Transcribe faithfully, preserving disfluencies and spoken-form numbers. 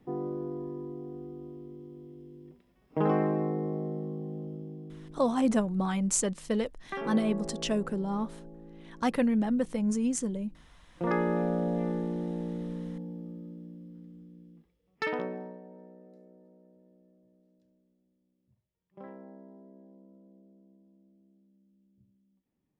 "Oh, I don't mind," said Philip, unable to choke a laugh. "I can remember things easily."